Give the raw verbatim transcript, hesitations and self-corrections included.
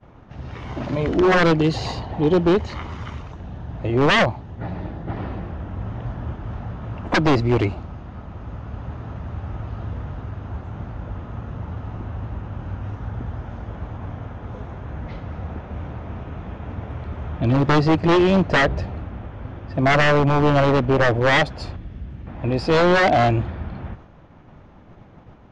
Let me water this a little bit. There you go. Look at this beauty. And it's basically intact. It's a matter of removing a little bit of rust in this area, and